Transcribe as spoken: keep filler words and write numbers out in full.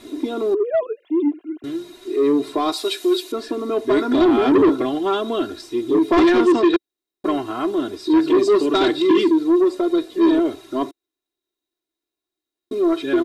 pequeno. Eu faço as coisas pensando no meu pai e na minha mãe. Claro, pra honrar, mano. Se eu faço terra, essa... você já pra honrar, mano. Se vocês vão gostar daqui, disso, vocês vão gostar daqui. É, é uma... Eu acho é. que